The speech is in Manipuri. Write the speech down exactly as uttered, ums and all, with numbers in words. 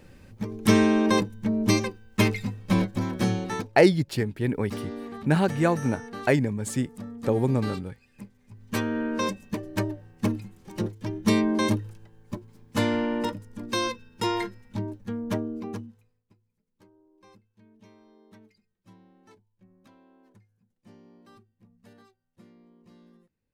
ꯑꯩꯒꯤ ꯆꯦꯝꯄꯤꯌꯟ ꯑꯣꯏꯈꯤ! ꯅꯍꯥꯛ ꯌꯥꯎꯗꯅ ꯑꯩꯅ ꯃꯁꯤ ꯇꯧꯕ ꯉꯝꯂꯝꯂꯣꯏ꯫